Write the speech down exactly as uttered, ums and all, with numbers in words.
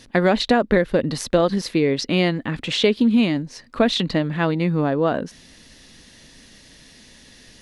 I rushed out barefoot and dispelled his fears and, after shaking hands, questioned him how he knew who I was.